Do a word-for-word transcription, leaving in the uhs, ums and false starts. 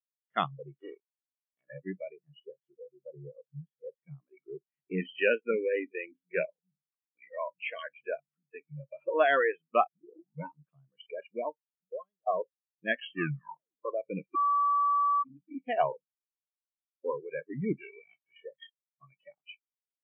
comedy group. And everybody has sex with everybody else in the sketch comedy group. It's just the way things go. You're all charged up from thinking of a hilarious button mountain climber sketch. Well, out next year, put up in a f***ing be held. Or whatever you do after sex on a couch.